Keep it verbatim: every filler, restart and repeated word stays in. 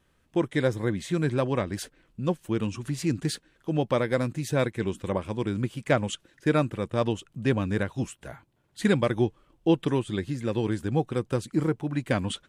porque las revisiones laborales no fueron suficientes como para garantizar que los trabajadores mexicanos serán tratados de manera justa. Sin embargo, otros legisladores demócratas y republicanos